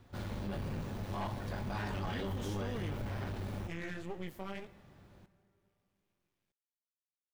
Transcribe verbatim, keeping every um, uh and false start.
มันออกจากบ้านน้อยลงด้วย is what we find